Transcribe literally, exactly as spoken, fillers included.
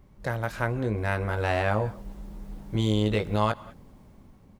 กาลครั้งหนึ่งนานมาแล้วมีเด็กน้อย